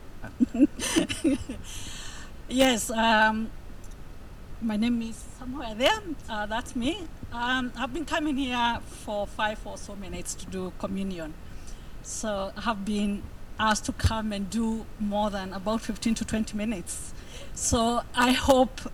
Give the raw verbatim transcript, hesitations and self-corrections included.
Yes, um, my name is somewhere there. Uh, that's me. Um, I've been coming here for five or so minutes to do communion. So I have been asked to come and do more than about fifteen to twenty minutes. So I hope